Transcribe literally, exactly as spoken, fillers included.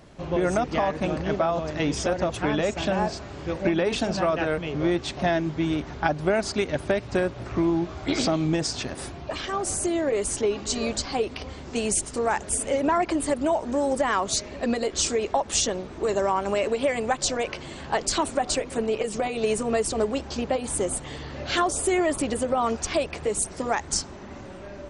We are not talking about a set of relations, relations rather, which can be adversely affected through some mischief. How seriously do you take these threats? Americans have not ruled out a military option with Iran, and we're, we're hearing rhetoric, uh, tough rhetoric from the Israelis almost on a weekly basis. How seriously does Iran take this threat?